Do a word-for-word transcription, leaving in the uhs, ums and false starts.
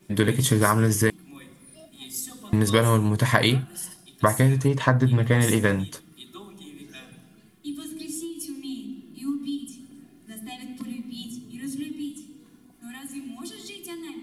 الدوبليكيتشرز عاملة ازاي، بالنسبة لهم المتاحة ايه. بعد كده تبتدي تحدد مكان الايفنت. И воскресить умеет, и убить, заставит полюбить и разлюбить. Но разве может жить она